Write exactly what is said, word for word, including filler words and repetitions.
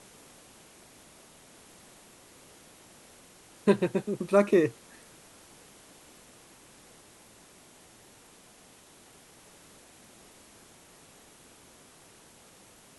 Pra quê?